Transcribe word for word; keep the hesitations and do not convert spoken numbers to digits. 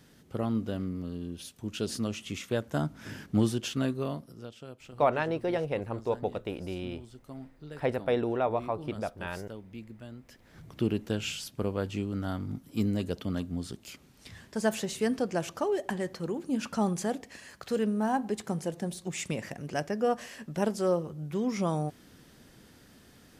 prądem współczesności świata muzycznego zaczęła przechodzić. ก่อนหน้านี้ก็ยังเห็นทำตัวปกติดีใครจะไปรู้ล่ะว่าเขาคิดแบบนั้น Big Band, który też sprowadził nam inny gatunek muzyki. To zawsze święto dla szkoły, ale to również koncert, który ma być koncertem z uśmiechem. Dlatego bardzo dużą